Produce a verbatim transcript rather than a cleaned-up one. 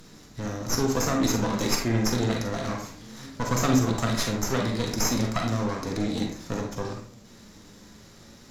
Yeah. So for some it's about the experience, so they like the write-off. But for some it's about connection, so like they get to see their partner while they're doing it, for example.